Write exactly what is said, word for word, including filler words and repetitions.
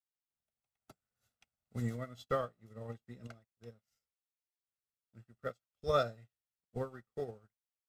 when you want to start, you would always be in like this. And if you press play or record,